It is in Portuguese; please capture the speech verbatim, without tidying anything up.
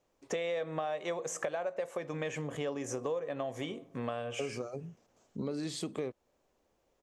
tema, eu, se calhar até foi do mesmo realizador, eu não vi, mas... Exato. Mas isso o quê?